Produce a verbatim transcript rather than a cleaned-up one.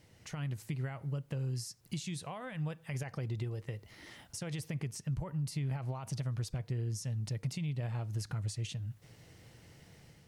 trying to figure out what those issues are and what exactly to do with it. So I just think it's important to have lots of different perspectives and to continue to have this conversation.